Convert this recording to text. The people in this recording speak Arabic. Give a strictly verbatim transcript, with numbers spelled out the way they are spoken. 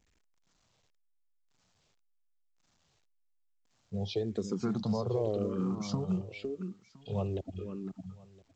ماشي، انت ماشي، سافرت انت بره سافرت بره شغل شغل ولا؟ ولا